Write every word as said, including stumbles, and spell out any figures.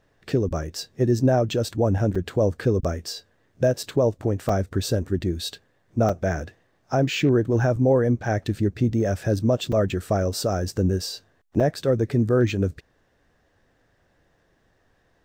kilobytes. It is now just one hundred twelve kilobytes. That's twelve point five percent reduced. Not bad. I'm sure it will have more impact if your P D F has much larger file size than this. Next are the conversion of